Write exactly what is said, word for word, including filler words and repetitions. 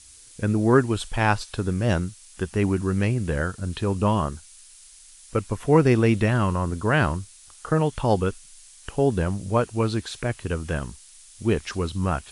And the word was passed to the men that they would remain there until dawn. But before they lay down on the ground, Colonel Talbot told them what was expected of them, which was much.